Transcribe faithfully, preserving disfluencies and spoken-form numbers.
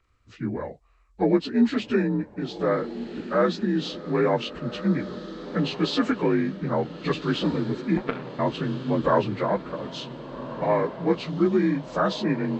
if you will. But what's interesting is that as these layoffs continue, and specifically, you know, just recently with eBay announcing one thousand job cuts, uh, what's really fascinating